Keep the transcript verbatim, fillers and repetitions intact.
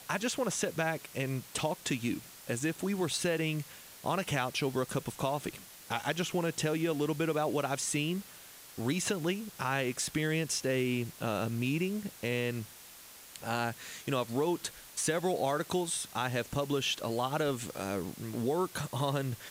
I just want to sit back and talk to you as if we were sitting on a couch over a cup of coffee. I, I just want to tell you a little bit about what I've seen. Recently, I experienced a, uh, a meeting, and uh, you know, I've wrote several articles. I have published a lot of uh, work on